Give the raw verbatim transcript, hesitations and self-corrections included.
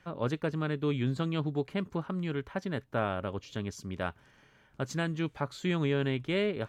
어제까지만 해도 윤석열 후보 캠프 합류를 타진했다라고 주장했습니다. 지난주 박수용 의원에게